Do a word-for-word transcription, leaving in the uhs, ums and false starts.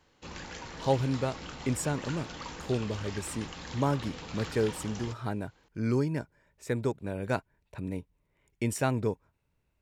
ꯍꯥꯎꯍꯟꯕ ꯏꯟꯁꯥꯡ ꯑꯃ ꯊꯣꯡꯕ ꯍꯥꯏꯕꯁꯤ ꯃꯥꯒꯤ ꯃꯆꯜꯁꯤꯡꯗꯨ ꯍꯥꯟꯅ ꯂꯣꯏꯅ ꯁꯦꯝꯗꯣꯛꯅꯔꯒ ꯊꯝꯅꯩ ꯏꯟꯁꯥꯡꯗꯣ